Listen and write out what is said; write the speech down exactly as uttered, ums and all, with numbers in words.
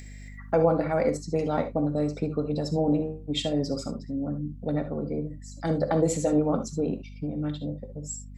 I wonder how it is to be like one of those people who does morning shows or something when whenever we do this. And and this is only once a week. Can you imagine if it was